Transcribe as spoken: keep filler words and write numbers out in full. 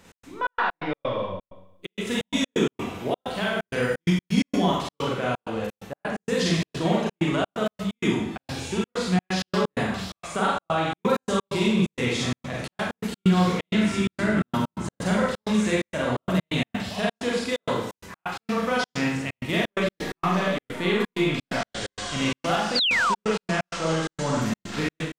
Mario! It's a you. What character do you want to go to battle with? That decision is going to be left up to you at the Super Smash Showdown. Stop by U S L Gaming Station at Captain Kino's A M C Terminal September twenty-sixth at eleven A M Test your skills, have some refreshments, and get ready to combat your favorite game character in a classic Super Smash Bros. Tournament. Visit